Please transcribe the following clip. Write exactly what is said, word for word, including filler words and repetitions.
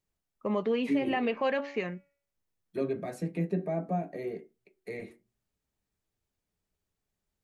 Como tú dices, la Sí, mejor opción. lo que pasa es que este papa eh, es